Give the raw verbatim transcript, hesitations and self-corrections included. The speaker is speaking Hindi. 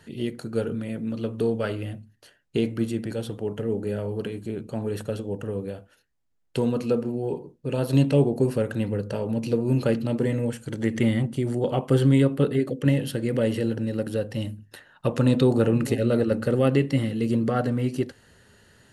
एक घर में मतलब दो भाई हैं, एक बीजेपी का सपोर्टर हो गया और एक कांग्रेस का सपोर्टर हो गया, तो मतलब वो राजनेताओं को कोई फर्क नहीं पड़ता, मतलब उनका इतना ब्रेन वॉश कर देते हैं कि वो आपस में अप, एक अपने सगे भाई से लड़ने लग जाते हैं। अपने तो घर उनके अलग अलग करवा देते हैं, लेकिन बाद में एक ही